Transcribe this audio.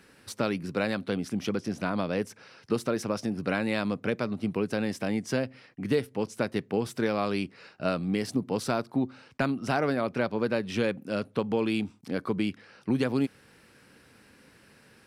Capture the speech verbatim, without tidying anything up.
dostali k zbraniam, to je myslím všeobecne známa vec, dostali sa vlastne k zbraniam prepadnutím policajnej stanice, kde v podstate postrieľali miestnu posádku. Tam zároveň ale treba povedať, že to boli akoby ľudia v uniformách,